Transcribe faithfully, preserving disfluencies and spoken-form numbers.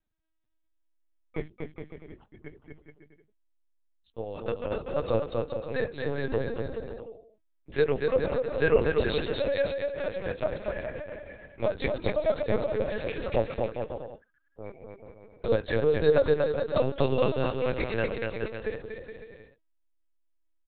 そう、だから、だから、だからね、そういうのゼロ、ゼロ、ゼロ、ゼロ、ゼロ、ゼロ、まあ、自分で、だから自分でアウトドアがなきゃいけないんだって。